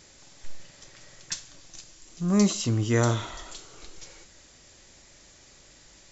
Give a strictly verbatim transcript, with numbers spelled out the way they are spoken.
мы семья.